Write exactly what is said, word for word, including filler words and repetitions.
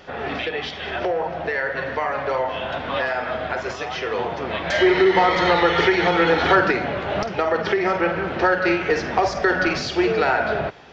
He finished fourth there in Barrendorf um, as a six-year-old. We'll move on to number three hundred thirty. Number three hundred thirty is Oscar T. Sweetlad.